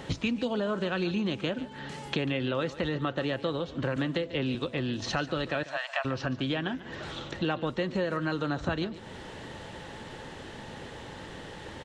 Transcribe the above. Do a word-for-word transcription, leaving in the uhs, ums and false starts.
Distinto goleador de Gary Lineker, que en el oeste les mataría a todos, realmente el, el salto de cabeza de Carlos Santillana, la potencia de Ronaldo Nazario.